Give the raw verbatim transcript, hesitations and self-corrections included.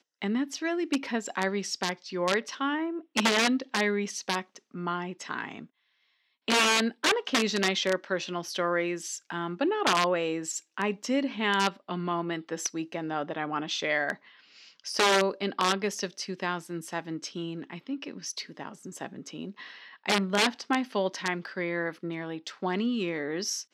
And that's really because I respect your time and I respect my time. And on occasion, I share personal stories, um, but not always. I did have a moment this weekend, though, that I want to share. So in August of two thousand seventeen, I think it was two thousand seventeen, I left my full-time career of nearly twenty years